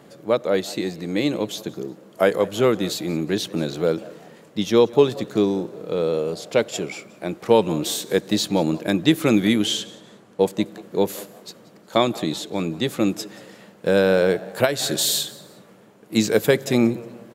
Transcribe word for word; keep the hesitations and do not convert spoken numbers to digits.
what I see as the main obstacle, I observe this in Brisbane as well, the geopolitical uh, structure and problems at this moment, and different views of, the, of countries on different uh, crises is affecting